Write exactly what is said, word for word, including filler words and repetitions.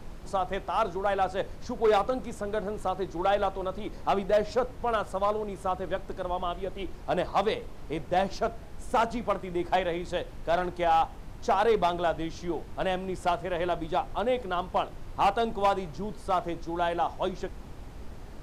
સાથે તાર જોડાયેલા છે, શું કોઈ આતંકી સંગઠન સાથે જોડાયેલા તો નથી? આવી દહેશત પણ આ સવાલોની સાથે વ્યક્ત કરવામાં આવી હતી અને હવે એ દહેશત સાચી પડતી દેખાઈ રહી છે, કારણ કે આ ચારે બાંગ્લાદેશીઓ અને એમની સાથે રહેલા બીજા અનેક નામ પણ આતંકવાદી જૂથ સાથે જોડાયેલા હોઈ શકે